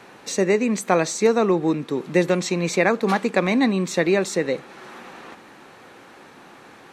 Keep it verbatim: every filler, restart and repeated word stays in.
C D d'instal·lació de l'Ubuntu, des d'on s'iniciarà automàticament en inserir el C D.